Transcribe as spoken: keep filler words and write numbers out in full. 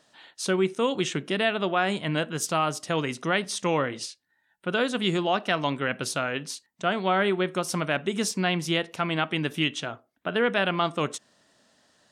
So we thought we should get out of the way and let the stars tell these great stories. For those of you who like our longer episodes, don't worry, we've got some of our biggest names yet coming up in the future, but they're about a month or two.